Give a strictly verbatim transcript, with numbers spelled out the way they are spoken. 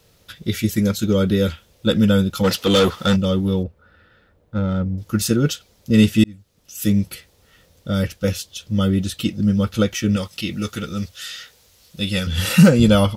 If you think that's a good idea, let me know in the comments below and I will um, consider it. And if you think uh, it's best maybe just keep them in my collection, I'll keep looking at them. Again, you know,